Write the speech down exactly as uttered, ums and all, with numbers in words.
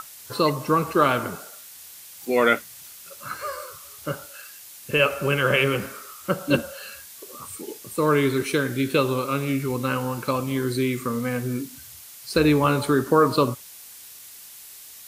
Self drunk driving. Florida. Yep, Winter Haven. Authorities are sharing details of an unusual nine one one call New Year's Eve from a man who said he wanted to report himself